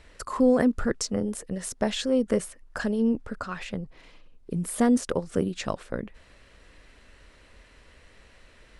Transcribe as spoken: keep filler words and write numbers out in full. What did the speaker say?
Cool impertinence, and especially this cunning precaution, incensed old Lady Chelford.